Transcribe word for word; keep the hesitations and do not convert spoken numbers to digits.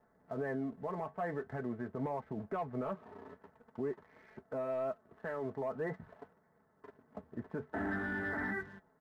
And then one of my favourite pedals is the Marshall Governor, which uh, sounds like this. It's just